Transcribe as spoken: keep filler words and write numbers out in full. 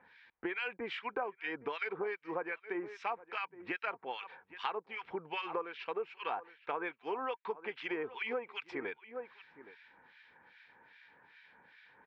Penalty শুটআউটে দলের হয়ে দু হাজার তেইশ সাফ কাপ জেতার পর ভারতীয় ফুটবল দলের সদস্যরা তাদের গোলরক্ষককে ঘিরে হৈ হৈ করছিলেন।